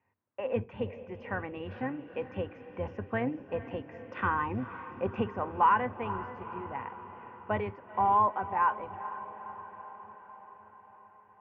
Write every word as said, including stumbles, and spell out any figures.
it takes determination, it takes discipline, it takes time, it takes a lot of things to do that. But it's all about